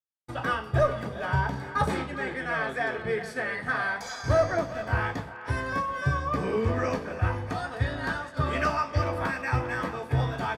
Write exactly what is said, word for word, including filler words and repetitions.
I know you lie. I see you making eyes at a big Shanghai. Who wrote the lie? Who wrote the lie? You know I'm gonna find out now before that I